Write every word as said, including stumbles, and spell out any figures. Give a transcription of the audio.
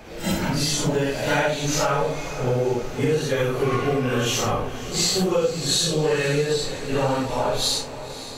This is for the kayaking style, or years ago called the Born style. This still works in small areas, line pipes.